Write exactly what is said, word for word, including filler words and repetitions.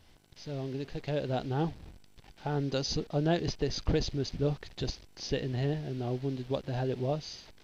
So I'm going to click out of that now. And I noticed this Christmas look just sitting here, and I wondered what the hell it was.